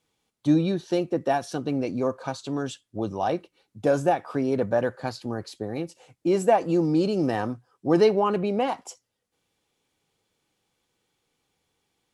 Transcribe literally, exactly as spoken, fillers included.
Do you think that that's something that your customers would like? Does that create a better customer experience? Is that you meeting them where they want to be met?